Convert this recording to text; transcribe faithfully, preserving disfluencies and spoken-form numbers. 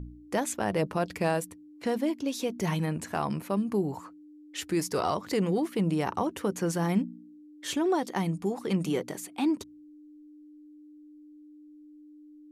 Das war der Podcast Verwirkliche deinen Traum vom Buch. Spürst du auch den Ruf in dir, Autor zu sein? Schlummert ein Buch in dir, das endlich